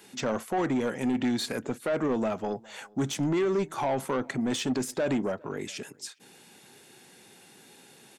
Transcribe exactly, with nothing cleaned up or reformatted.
H R forty are introduced at the federal level, which merely call for a commission to study reparations.